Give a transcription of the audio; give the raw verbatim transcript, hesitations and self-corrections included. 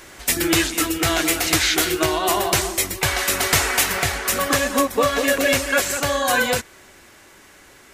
Между нами тишина, мы губами прикасаем.